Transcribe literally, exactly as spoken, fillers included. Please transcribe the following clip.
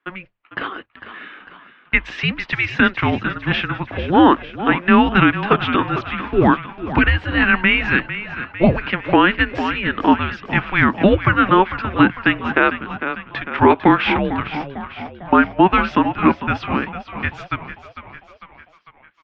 I mean, God, it seems to be central in the mission of Launch. I know that I've touched on this before, but isn't it amazing what we can find and see in others if we are open enough to let things happen, to drop our shoulders? My mother summed it up this way. It's the